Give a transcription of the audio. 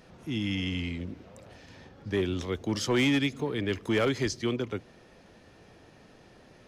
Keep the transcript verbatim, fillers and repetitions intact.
y del recurso hídrico, en el cuidado y gestión del recurso.